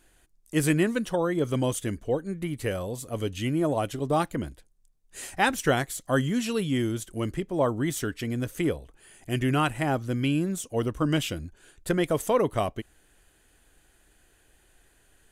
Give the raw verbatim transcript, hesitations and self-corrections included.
is an inventory of the most important details of a genealogical document. Abstracts are usually used when people are researching in the field and do not have the means or the permission to make a photocopy